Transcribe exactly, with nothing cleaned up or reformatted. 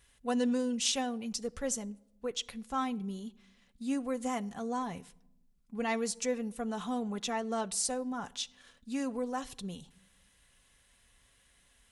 When the moon shone into the prison which confined me, you were then alive. When I was driven from the home which I loved so much, you were left me.